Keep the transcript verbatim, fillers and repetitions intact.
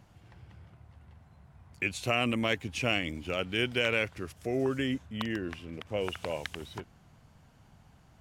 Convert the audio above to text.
it's time to make a change. I did that after forty years in the post office. It,